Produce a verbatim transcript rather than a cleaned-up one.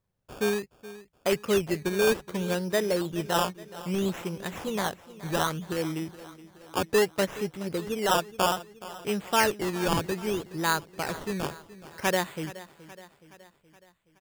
ꯑꯩꯈꯣꯏꯒꯤ ꯚꯤꯂꯦꯖ ꯈꯨꯡꯒꯪꯗ ꯂꯩꯔꯤꯕ ꯃꯤꯁꯤꯡ ꯑꯁꯤꯅ ꯌꯥꯝ ꯍꯦꯜꯂꯤ꯫ ꯑꯇꯣꯞꯄ ꯁꯤꯇꯤꯗꯒꯤ ꯂꯥꯛꯄ, ꯏꯝꯐꯥꯜ ꯑꯦꯔꯤꯌꯥꯗꯒꯤ ꯂꯥꯛꯄ ꯑꯁꯤꯅ ꯈꯔ ꯍꯩ꯫